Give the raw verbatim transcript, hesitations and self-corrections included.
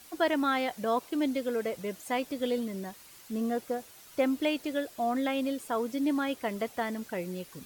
പരമായ ഡോക്യുമെന്റുകളുടെ വെബ്സൈറ്റുകളിൽ നിന്ന് നിങ്ങൾക്ക് ടെംപ്ലേറ്റുകൾ ഓൺലൈനിൽ സൗജന്യമായി കണ്ടെത്താനും കഴിഞ്ഞേക്കും.